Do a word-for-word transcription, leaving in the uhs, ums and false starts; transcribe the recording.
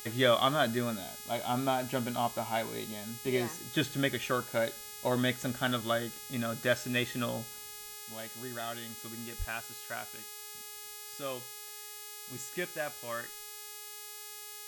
Like, yo, I'm not doing that. Like, I'm not jumping off the highway again because yeah. just to make a shortcut or make some kind of like, you know, destinational like rerouting so we can get past this traffic. So we skipped that part.